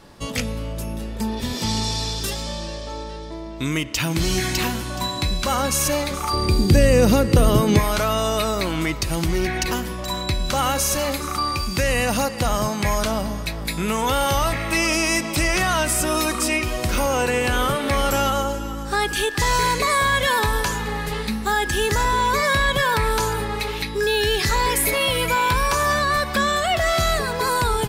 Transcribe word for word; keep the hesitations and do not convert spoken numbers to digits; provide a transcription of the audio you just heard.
मीठा मीठा बासे देह तमरा मीठा मीठा बासे देह तमरा नुआ अतिथि आसुची घरे आमरा अधि तमरा अधि मोरा निहासिवा कड़ा मोर